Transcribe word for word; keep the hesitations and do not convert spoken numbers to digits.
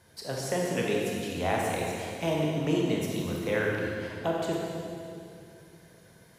of sensitive H C G assays and maintenance chemotherapy up to